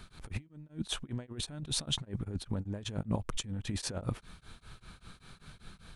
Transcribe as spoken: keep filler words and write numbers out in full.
For human notes, we may return to such neighbourhoods when leisure and opportunity serve.